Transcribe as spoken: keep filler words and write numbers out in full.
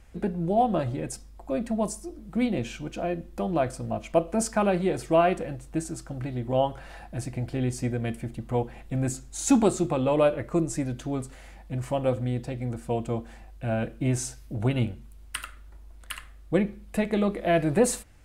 a bit warmer here. It's going towards greenish, which I don't like so much. But this color here is right, and this is completely wrong. As you can clearly see, the Mate fifty Pro in this super, super low light, I couldn't see the tools in front of me taking the photo, uh, is winning. When you take a look at this